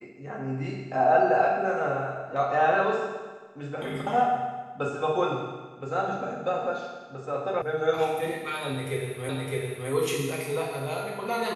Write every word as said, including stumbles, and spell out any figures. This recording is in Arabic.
يعني دي اقل اكله انا، يعني انا بص مش بحبها بس باكلها. بس انا مش بحبها فشخ بس اضطر، فاهم اللي هو. هو كريم فعلا لكده، انه يعني لكده انه ما يقولش الاكل لا، ده كلها